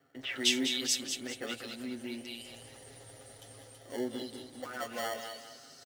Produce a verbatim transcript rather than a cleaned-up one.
trees, which make it like a really old wildlife.